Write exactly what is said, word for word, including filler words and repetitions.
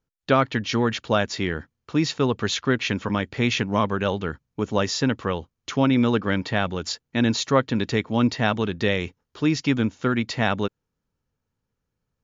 Doctor George Platts here. Please fill a prescription for my patient Robert Elder, with lisinopril, twenty milligram tablets, and instruct him to take one tablet a day. Please give him thirty tablets.